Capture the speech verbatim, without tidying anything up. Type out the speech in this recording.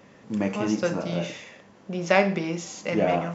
what's the diff design base and manual